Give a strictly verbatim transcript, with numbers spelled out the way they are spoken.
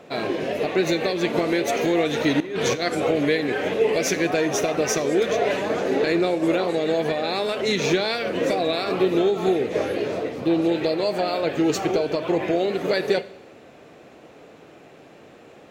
Apresentar os equipamentos que foram adquiridos, já com convênio com a Secretaria de Estado da Saúde, é inaugurar uma nova ala e já falar do novo, do, da nova ala que o hospital está propondo, que vai ter a